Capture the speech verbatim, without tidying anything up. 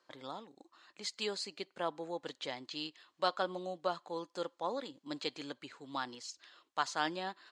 Hari lalu, Listio Sigit Prabowo berjanji bakal mengubah kultur Polri menjadi lebih humanis. Pasalnya,